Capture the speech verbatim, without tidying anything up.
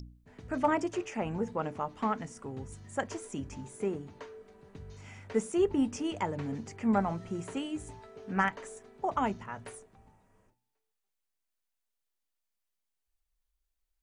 provided you train with one of our partner schools, such as C T C. The C B T element can run on P Cs, Macs or iPads.